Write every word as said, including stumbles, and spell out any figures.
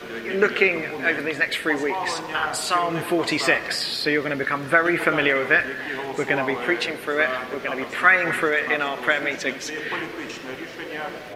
looking over these next three weeks at Psalm forty-six. So you're going to become very familiar with it. We're going to be preaching through it. We're going to be praying through it in our prayer meetings.